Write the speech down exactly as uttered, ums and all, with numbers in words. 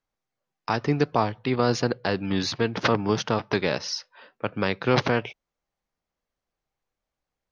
I think the party was an amusement for most of the guests, but Micro felt